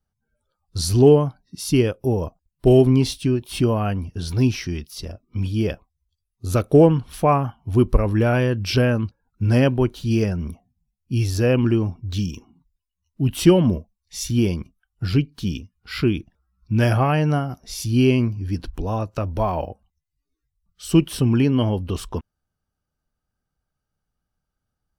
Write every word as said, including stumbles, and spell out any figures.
Зло Сє-О повністю Цюань знищується, М'є. Закон Фа виправляє Джен, небо Т'єнь і землю Ді. У цьому Сєнь, житті, Ши, негайна Сєнь відплата Бао. Суть сумлінного вдосконалення.